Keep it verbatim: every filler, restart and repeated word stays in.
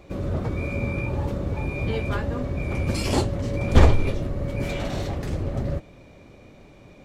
E vado.